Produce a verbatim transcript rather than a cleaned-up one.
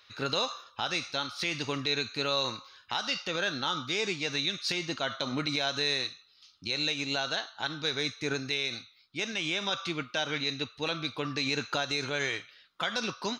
இருக்கிறதோ அதைத்தான் செய்து கொண்டிருக்கிறோம். அதை தவிர நாம் வேறு எதையும் செய்து காட்ட முடியாது. எல்லை இல்லாத அன்பை வைத்திருந்தேன், என்னை ஏமாற்றி விட்டார்கள் என்று புலம்பிக் கொண்டு இருக்காதீர்கள். கடலுக்கும்